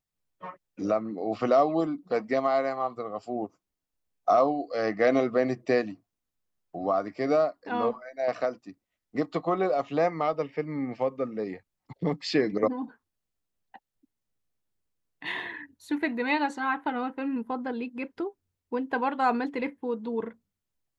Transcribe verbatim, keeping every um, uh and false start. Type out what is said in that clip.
لم وفي الاول كانت جايه معايا ريهام عبد الغفور، او آه، جانا البيان التالي، وبعد كده اللي هو اه. هنا يا خالتي. جبت كل الافلام ما عدا الفيلم المفضل ليا. مش اجرام. شوف الدماغ، عشان عارفة ان هو الفيلم المفضل ليك جبته، وانت برضه عمال تلف وتدور.